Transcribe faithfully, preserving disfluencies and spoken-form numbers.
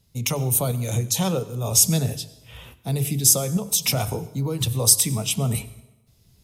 Any trouble finding a hotel at the last minute, and if you decide not to travel, you won't have lost too much money.